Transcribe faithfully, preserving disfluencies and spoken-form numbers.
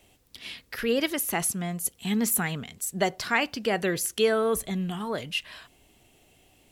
Creative assessments and assignments that tie together skills and knowledge